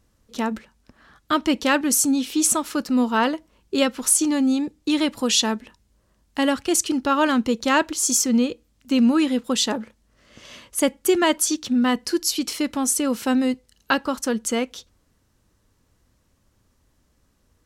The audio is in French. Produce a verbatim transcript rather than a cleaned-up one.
Impeccable. Impeccable signifie sans faute morale et a pour synonyme irréprochable. Alors qu'est-ce qu'une parole impeccable si ce n'est des mots irréprochables ? Cette thématique m'a tout de suite fait penser au fameux accord Toltec.